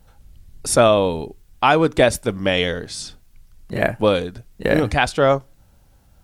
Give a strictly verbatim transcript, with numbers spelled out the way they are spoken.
So I would guess the mayors yeah. would. Yeah. You know, Castro?